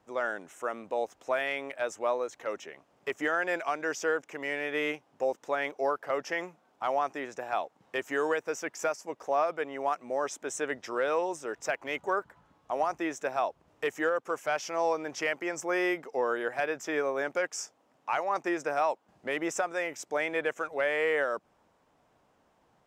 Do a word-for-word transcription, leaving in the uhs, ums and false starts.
learned from both playing as well as coaching. If you're in an underserved community, both playing or coaching, I want these to help. If you're with a successful club and you want more specific drills or technique work, I want these to help. If you're a professional in the Champions League or you're headed to the Olympics, I want these to help. Maybe something explained a different way, or